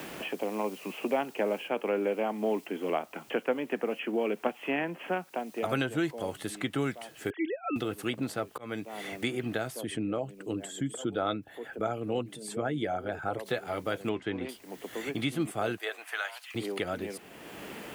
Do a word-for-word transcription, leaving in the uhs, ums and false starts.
tra Nord e Sud Sudan, che ha lasciato l'L R A molto isolata. Certamente però ci vuole pazienza. Aber natürlich braucht es Geduld. Für viele andere Friedensabkommen, wie eben das zwischen Nord- und Südsudan, waren rund zwei Jahre harte Arbeit notwendig. In diesem Fall werden vielleicht nicht gerade